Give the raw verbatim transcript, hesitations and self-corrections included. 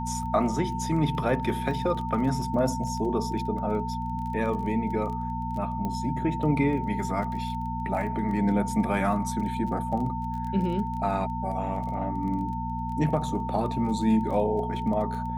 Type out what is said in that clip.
ist an sich ziemlich breit gefächert. Bei mir ist es meistens so, dass ich dann halt eher weniger nach Musikrichtung gehe. Wie gesagt, ich bleibe irgendwie in den letzten drei Jahren ziemlich viel bei Funk. Mhm. Aber ähm, ich mag so Partymusik auch. Ich mag